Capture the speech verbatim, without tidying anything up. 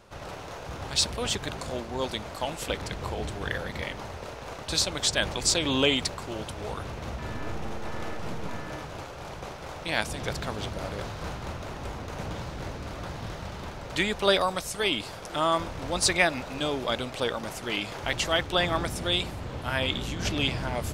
I suppose you could call World in Conflict a Cold War era game. To some extent, let's say late Cold War. Yeah, I think that covers about it. Do you play Arma three? Um, once again, no, I don't play Arma three. I tried playing Arma three. I usually have